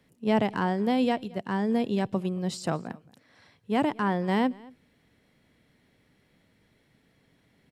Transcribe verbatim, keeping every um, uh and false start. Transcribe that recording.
Ja realne, ja idealne i ja powinnościowe. Ja realne